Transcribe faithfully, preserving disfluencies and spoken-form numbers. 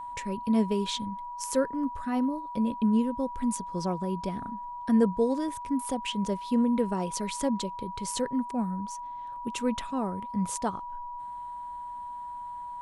trait innovation, certain primal and immutable principles are laid down, and the boldest conceptions of human device are subjected to certain forms which retard and stop.